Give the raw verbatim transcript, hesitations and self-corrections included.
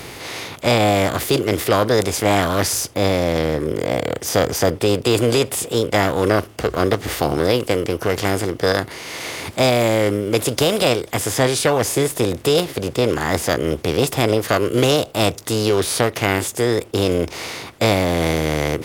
Øh, og filmen floppede desværre også, øh, så, så det, det er sådan lidt en, der er under, underperformet, ikke? Den, den kunne have klaret sig lidt bedre. Øh, men til gengæld, altså, så er det sjovt at sidestille det, fordi det er en meget sådan bevidst handling fra dem, med at de jo så kastede en øh,